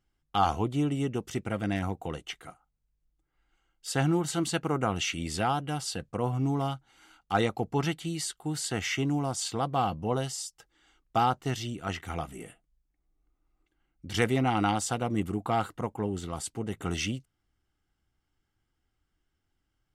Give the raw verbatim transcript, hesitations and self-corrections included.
a hodil ji do připraveného kolečka. Sehnul jsem se pro další, záda se prohnula a jako po řetízku se šinula slabá bolest páteří až k hlavě. Dřevěná násada mi v rukách proklouzla spodek lží